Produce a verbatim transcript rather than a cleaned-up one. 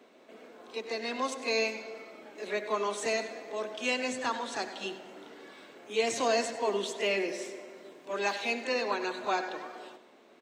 que tenemos que reconocer por quién estamos aquí. Y eso es por ustedes, por la gente de Guanajuato.